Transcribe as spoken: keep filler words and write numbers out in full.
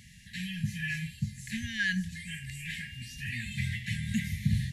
Come on, Sam. Come on.